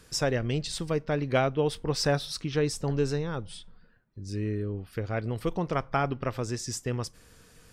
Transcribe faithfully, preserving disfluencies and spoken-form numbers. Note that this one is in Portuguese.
necessariamente isso vai estar ligado aos processos que já estão desenhados. Quer dizer, o Ferrari não foi contratado para fazer sistemas